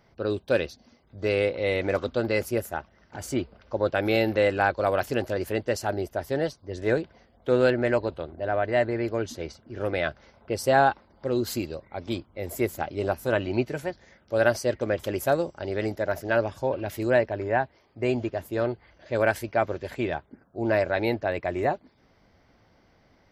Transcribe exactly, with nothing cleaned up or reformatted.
productores de eh, melocotón de Cieza, así como también de la colaboración entre las diferentes administraciones, desde hoy todo el melocotón de la variedad de Baby Gold seis y Romea que se ha producido aquí en Cieza y en las zonas limítrofes podrán ser comercializados a nivel internacional bajo la figura de calidad de indicación geográfica protegida, una herramienta de calidad